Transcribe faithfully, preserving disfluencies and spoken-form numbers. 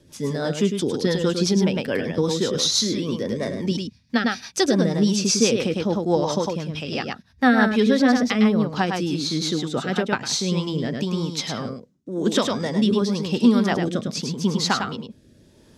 子呢去佐证说，其实每个人都是有适应的能力。那这个能力其实也可以透过后天培养。那比如说像是安永会计师事务所，他就把适应力呢定义成五种能力，或是你可以应用在五种情境上面。